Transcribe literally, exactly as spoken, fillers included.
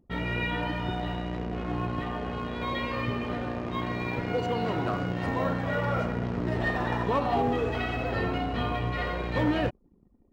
What's going on, Doc? What? Come here.